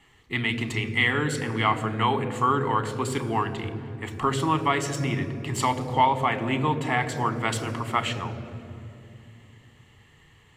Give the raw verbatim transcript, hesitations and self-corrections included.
It may contain errors, and we offer no inferred or explicit warranty. If personal advice is needed, consult a qualified legal, tax, or investment professional.